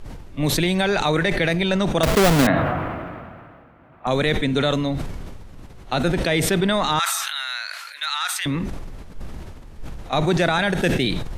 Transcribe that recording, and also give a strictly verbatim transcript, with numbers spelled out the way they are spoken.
മുസ്ലിങ്ങൾ അവരുടെ കിടങ്ങിൽ നിന്ന് പുറത്തു വന്ന് അവരെ പിന്തുടർന്നു. അതത് കൈസബിനോ ആസിം അബു ജറാനടുത്തെത്തി.